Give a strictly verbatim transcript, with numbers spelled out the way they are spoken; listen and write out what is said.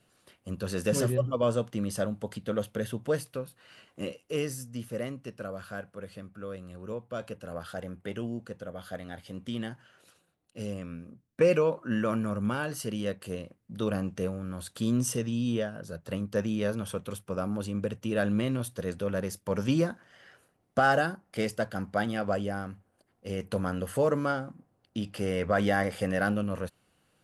Entonces, de Muy esa bien. forma vas a optimizar un poquito los presupuestos. Eh, es diferente trabajar, por ejemplo, en Europa que trabajar en Perú, que trabajar en Argentina. Em, pero lo normal sería que durante unos quince días a treinta días nosotros podamos invertir al menos tres dólares por día para que esta campaña vaya eh, tomando forma y que vaya generándonos resultados.